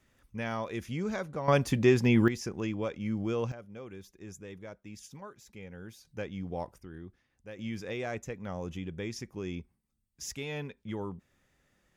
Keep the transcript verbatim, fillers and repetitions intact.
Now, if you have gone to Disney recently, what you will have noticed is they've got these smart scanners that you walk through that use A I technology to basically scan your